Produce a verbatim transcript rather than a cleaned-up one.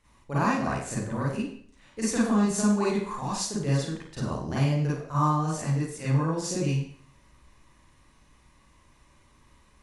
"What I'd like," said Dorothy, "is to find some way to cross the desert to the land of Oz and its Emerald City."